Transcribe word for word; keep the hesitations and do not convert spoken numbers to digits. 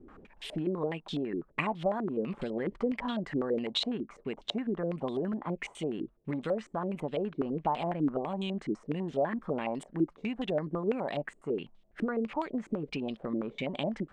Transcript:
Feel like you. Add volume for lift and contour in the cheeks with Juvederm Volumen X C. Reverse signs of aging by adding volume to smooth laugh lines with Juvederm Velour X C. For important safety information and to